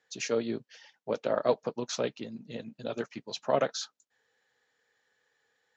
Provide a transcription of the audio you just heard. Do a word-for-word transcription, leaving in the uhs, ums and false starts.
to show you what our output looks like in, in, in other people's products.